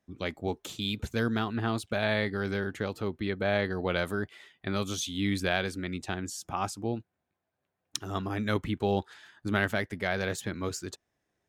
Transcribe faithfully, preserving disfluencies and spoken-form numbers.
like will keep their Mountain House bag or their Trailtopia bag or whatever, and they'll just use that as many times as possible. Um, I know people, as a matter of fact, the guy that I spent most of the